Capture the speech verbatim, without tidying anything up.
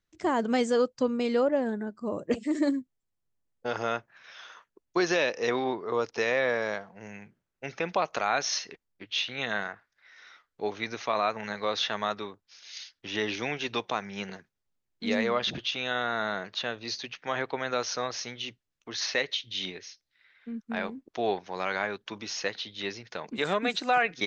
complicado, mas eu tô melhorando agora. Aham. Pois é, eu, eu até um, um tempo atrás eu tinha ouvido falar de um negócio chamado jejum de dopamina. E aí eu Hum, acho que eu tinha, tinha visto tipo uma recomendação assim de por sete dias. Aí eu, uhum. pô, vou largar o YouTube sete dias então. E eu realmente larguei.